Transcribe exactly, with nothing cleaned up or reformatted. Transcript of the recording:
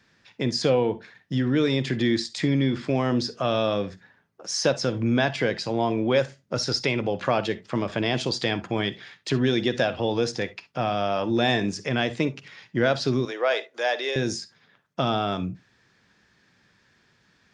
And so you really introduce two new forms of sets of metrics along with a sustainable project from a financial standpoint to really get that holistic uh, lens. And I think you're absolutely right. That is, um,